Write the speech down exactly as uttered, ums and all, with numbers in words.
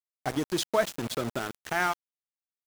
I get this question sometimes, how